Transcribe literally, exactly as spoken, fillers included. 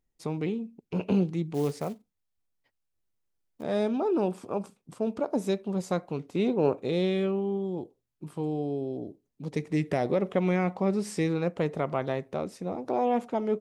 São bem de boa, sabe? É, mano, f- foi um prazer conversar contigo. Eu vou, vou ter que deitar agora, porque amanhã eu acordo cedo, né, pra ir trabalhar e tal. Senão a galera vai ficar meio